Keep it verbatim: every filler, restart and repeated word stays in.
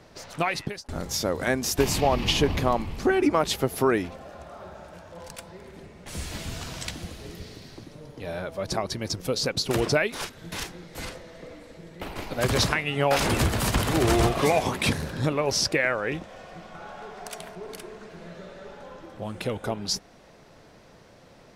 Nice pistol. And so Ence, this one should come pretty much for free. Yeah, Vitality made some footsteps towards A. And they're just hanging on. Ooh, Glock. A little scary. One kill comes